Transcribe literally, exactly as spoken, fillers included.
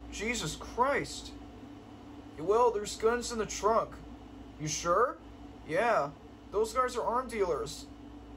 Jesus Christ. Well, there's guns in the trunk. You sure? Yeah. Those guys are arm dealers.